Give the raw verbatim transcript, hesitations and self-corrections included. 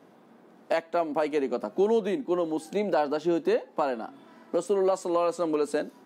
একটা পাইকারি কথা, কোনোদিন কোনো মুসলিম দাস দাসী হইতে পারে না। রাসূলুল্লাহ সাল্লাল্লাহু আলাইহি ওয়াসাল্লাম বলেছেন